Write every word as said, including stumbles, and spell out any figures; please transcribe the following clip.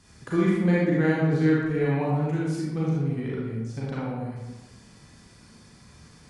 The Caliph made the Grand Vizier pay him one hundred sequins immediately and sent him away.